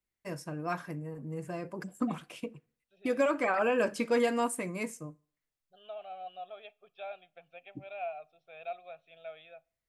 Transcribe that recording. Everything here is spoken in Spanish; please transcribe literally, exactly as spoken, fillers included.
medio salvaje en, en esa época, porque Sí, sí, yo creo que ahora los chicos ya no hacen eso. no, no, no, no lo había escuchado ni pensé que fuera a suceder algo así en la vida.